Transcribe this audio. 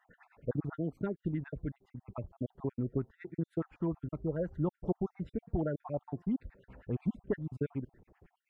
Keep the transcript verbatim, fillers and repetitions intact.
Nous avons cinq leaders politiques départementaux à nos côtés. Une seule chose nous intéresse, leurs propositions pour la Loire-Atlantique. Jusqu'à dix heures,